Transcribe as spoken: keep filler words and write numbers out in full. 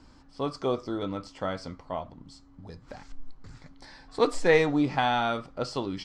So let's go through and let's try some problems with that. Okay. So let's say we have a solution.